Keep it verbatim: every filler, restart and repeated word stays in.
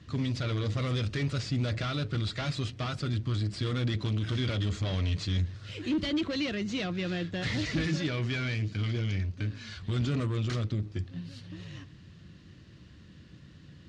Cominciare, volevo fare un'avvertenza sindacale per lo scarso spazio a disposizione dei conduttori radiofonici. Intendi quelli in regia, ovviamente. Regia, ovviamente, ovviamente. Buongiorno, buongiorno a tutti.